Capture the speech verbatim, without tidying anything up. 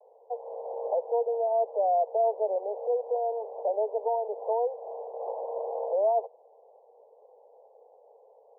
I'm sorting out uh, bells that are misshapen, and those are going to choice. They're all